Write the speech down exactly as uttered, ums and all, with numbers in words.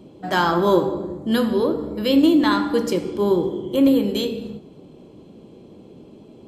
बताओ నువ్వు విని నాకు చెప్పు. In Hindi,